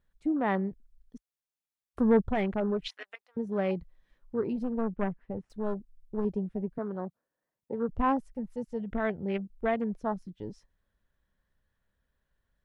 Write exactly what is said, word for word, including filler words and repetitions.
Two men from a plank on which the victim is laid were eating their breakfast while waiting for the criminal. The repast consisted apparently of bread and sausages.